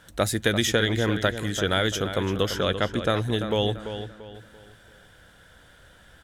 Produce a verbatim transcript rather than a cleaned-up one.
Tá si Teddy Sheringham taký, že najväčšom tam došiel aj kapitán hneď bol.